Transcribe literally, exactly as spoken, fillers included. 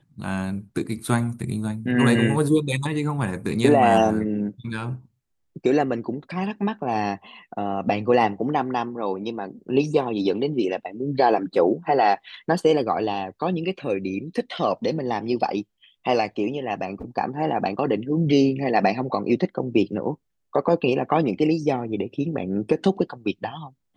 là tự kinh doanh, tự kinh doanh lúc đấy cũng có Ừm, duyên đến đấy chứ không phải là tự kiểu nhiên là mà đâu. kiểu là mình cũng khá thắc mắc là ờ, bạn cô làm cũng 5 năm rồi, nhưng mà lý do gì dẫn đến việc là bạn muốn ra làm chủ, hay là nó sẽ là gọi là có những cái thời điểm thích hợp để mình làm như vậy, hay là kiểu như là bạn cũng cảm thấy là bạn có định hướng riêng, hay là bạn không còn yêu thích công việc nữa, có có nghĩa là có những cái lý do gì để khiến bạn kết thúc cái công việc đó không?